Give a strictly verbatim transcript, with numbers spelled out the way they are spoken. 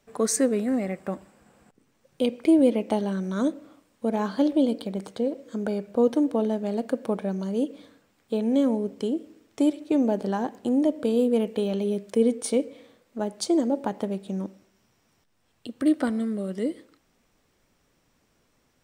கொசுவையும் விரட்டும். எப்படி விரட்டலான்னா, ஒரு அகல் விளக்கு எடுத்துகிட்டு நம்ம எப்போதும் போல் விளக்கு போடுற மாதிரி எண்ணெய் ஊற்றி திரிக்கும் பதிலாக இந்த பேய் விரட்டு இலையை திரித்து வச்சு நம்ம பற்ற வைக்கணும். இப்படி பண்ணும்போது